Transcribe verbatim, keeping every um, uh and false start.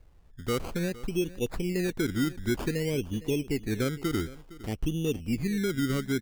দর্শনার্থীদের পছন্দ মতো রুট বেছে নেওয়ার বিকল্প প্রদান করে কাঠিন্যের বিভিন্ন বিভাগে